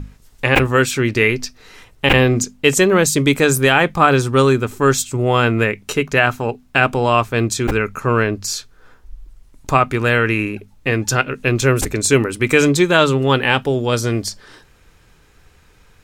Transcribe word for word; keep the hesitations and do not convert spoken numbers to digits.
anniversary date. And it's interesting because the iPod is really the first one that kicked Apple Apple off into their current popularity in, t- in terms of consumers. Because in two thousand one, Apple wasn't